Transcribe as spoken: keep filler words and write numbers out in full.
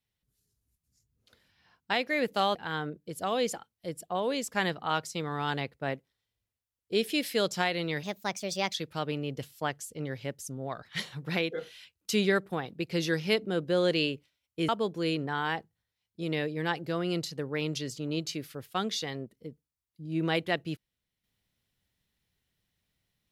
I agree with all. Um, it's always it's always kind of oxymoronic, but if you feel tight in your hip flexors, you actually probably need to flex in your hips more, right? Sure. To your point, because your hip mobility is probably not, you know, you're not going into the ranges you need to for function. It, you might not be